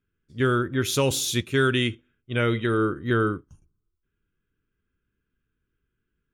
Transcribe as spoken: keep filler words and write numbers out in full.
your your Social Security, you know, your your